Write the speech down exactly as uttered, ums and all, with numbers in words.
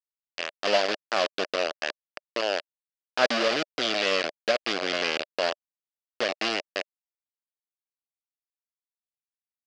along how to go. I only email that we remain for twenty.